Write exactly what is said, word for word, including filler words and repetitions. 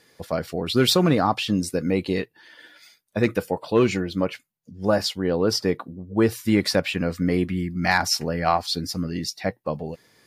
qualify for. So there's so many options that make it, I think the foreclosure is much less realistic, with the exception of maybe mass layoffs in some of these tech bubble.